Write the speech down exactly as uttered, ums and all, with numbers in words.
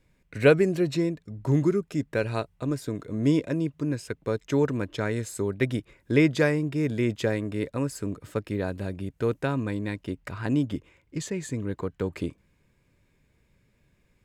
ꯔꯕꯤꯟꯗ꯭ꯔ ꯖꯩꯟ, ꯘꯨꯡꯒꯔꯨ ꯀꯤ ꯇꯔꯍꯥ ꯑꯃꯁꯨꯡ ꯃꯤ ꯑꯅꯤ ꯄꯨꯟꯅ ꯁꯛꯄ ꯆꯣꯔ ꯃꯆꯥꯌꯦ ꯁꯣꯔꯗꯒꯤ ꯂꯦ ꯖꯥꯌꯦꯡꯒꯦ ꯂꯦ ꯖꯥꯌꯦꯡꯒꯦ ꯑꯃꯁꯨꯡ ꯐꯀꯤꯔꯥꯗꯥꯒꯤ ꯇꯣꯇꯥ ꯃꯩꯅꯥ ꯀꯤ ꯀꯍꯥꯅꯤꯒꯤ ꯏꯁꯩꯁꯤꯡ ꯔꯦꯀꯣꯔꯗ ꯇꯧꯈꯤ꯫